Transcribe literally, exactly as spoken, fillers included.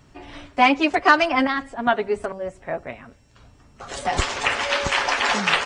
Thank you for coming, and that's a Mother Goose on the Loose program. So.